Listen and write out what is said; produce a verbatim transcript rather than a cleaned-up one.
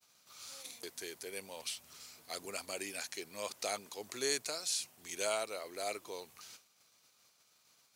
Este, tenemos algunas marinas que no están completas, mirar, hablar con